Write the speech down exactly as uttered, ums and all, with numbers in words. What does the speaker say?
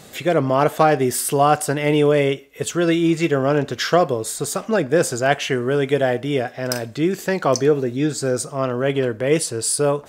If you got to modify these slots in any way, it's really easy to run into troubles. So something like this is actually a really good idea, and I do think I'll be able to use this on a regular basis. So